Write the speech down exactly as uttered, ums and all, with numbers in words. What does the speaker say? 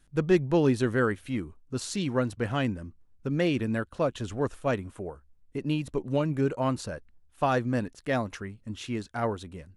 The big bullies are very few. The sea runs behind them. The maid in their clutch is worth fighting for. It needs but one good onset, five minutes gallantry, and she is ours again.